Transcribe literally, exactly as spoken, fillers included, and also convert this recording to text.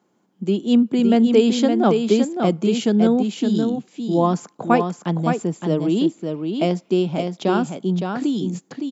The implementation, the implementation of this of additional, additional fee was quite was unnecessary, quite unnecessary as they had as just, they had increased, just increased